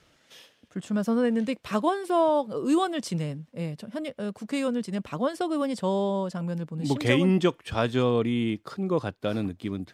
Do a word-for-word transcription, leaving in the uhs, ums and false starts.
불출마 선언했는데 박원석 의원을 지낸 예, 현 국회의원을 지낸 박원석 의원이 저 장면을 보는 뭐 심정은 개인적 좌절이 큰 것 같다는 느낌은